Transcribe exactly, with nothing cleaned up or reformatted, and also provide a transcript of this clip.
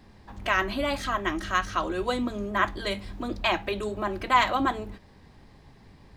การให้ได้คาหนังคาเขาเลยเว้ยมึงนัดเลยมึงแอบไปดูมันก็ได้ว่ามัน